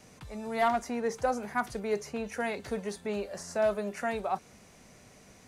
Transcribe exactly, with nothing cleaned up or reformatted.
In reality, this doesn't have to be a tea tray, it could just be a serving tray, but